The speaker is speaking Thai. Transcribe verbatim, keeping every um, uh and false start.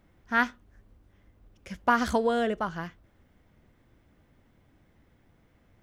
ฮะป้าเขาเวอร์หรือเปล่าคะ